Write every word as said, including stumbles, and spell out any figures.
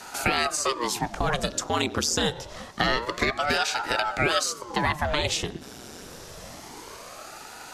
France, it was reported that twenty percent of the population had embraced the Reformation.